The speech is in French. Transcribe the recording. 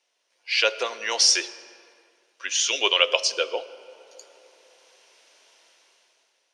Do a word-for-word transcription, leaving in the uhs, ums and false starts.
Châtain nuancé. Plus sombre dans la partie d'avant.